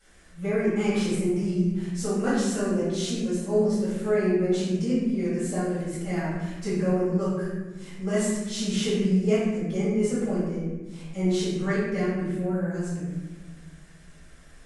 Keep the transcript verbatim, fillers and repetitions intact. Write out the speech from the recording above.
Very anxious indeed, so much so that she was almost afraid when she did hear the sound of his cab to go and look, lest she should be yet again disappointed, and should break down before her husband.